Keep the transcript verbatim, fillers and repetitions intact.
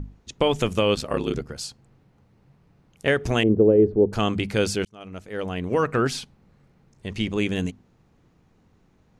Both of those are ludicrous. Airplane delays will come because there's not enough airline workers and people even in the